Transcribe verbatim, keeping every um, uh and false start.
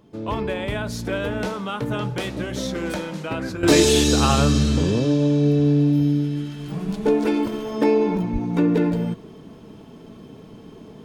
Und der Erste macht dann bitteschön das Licht an.